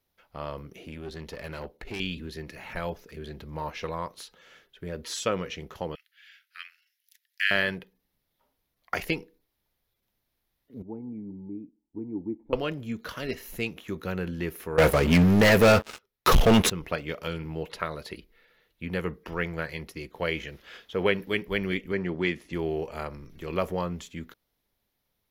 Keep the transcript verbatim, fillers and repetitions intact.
Um, he was into N L P, he was into health, he was into martial arts. So we had so much in common. And I think when you meet, when you're with someone, you kind of think you're going to live forever. You never contemplate your own mortality. You never bring that into the equation. So when when when we when you're with your um, your loved ones, you